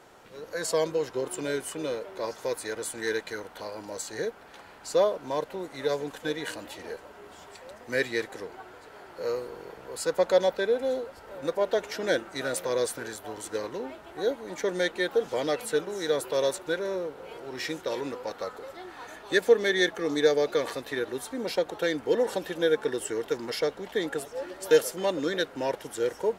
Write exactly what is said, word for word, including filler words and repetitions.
Այս ամբողջ գործունեությունը կապված երեսուններեքերորդ թաղամասի հետ, սա մարդու իրավունքների խնդիր է մեր երկրում։ Սեփականատերերը նպատակ չունեն իրենց տարածքներից դուրս գալու եւ ինչ որ մեկի հետ էլ բանակցելու իրենց տարածքները ուրիշին տալու նպատակով։ Երբ որ մեր երկրում իրավական խնդիրը լուծվի, մշակութային բոլոր խնդիրները կլուծվի, որտեղ մշակույթը ինքը ստեղծվում է նույն այդ մարդու ձեռքով,